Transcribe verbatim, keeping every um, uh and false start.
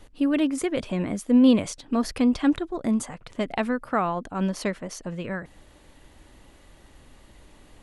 he would exhibit him as the meanest, most contemptible insect that ever crawled on the surface of the earth.